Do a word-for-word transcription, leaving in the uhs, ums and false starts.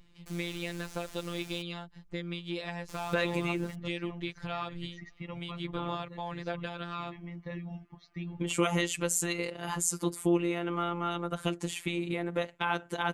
मेरियां नसां तनोई गईयां ते मिगी एहसास होआ जे रुट्टी खराब ही मिगी बीमार पौने दा डर हा مش وحش بس حسيته طفولي. انا ما ما ما دخلتش فيه. انا قعدت